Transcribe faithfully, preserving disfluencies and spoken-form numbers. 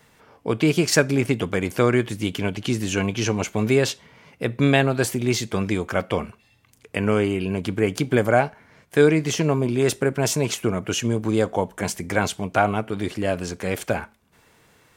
ότι έχει εξαντληθεί το περιθώριο της διακοινωτικής διζωνικής ομοσπονδίας επιμένοντας στη λύση των δύο κρατών. Ενώ η ελληνοκυπριακή πλευρά θεωρεί ότι οι συνομιλίες πρέπει να συνεχιστούν από το σημείο που διακόπηκαν στην Γκραντ Μοντάνα το δύο χιλιάδες δεκαεπτά.